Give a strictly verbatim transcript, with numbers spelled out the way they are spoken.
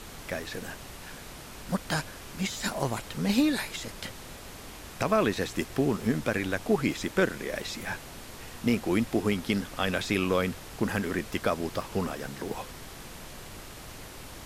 ikäisenä. Mutta missä ovat mehiläiset? Tavallisesti puun ympärillä kuhisi pörriäisiä, niin kuin puhuinkin aina silloin, kun hän yritti kavuta hunajan luo.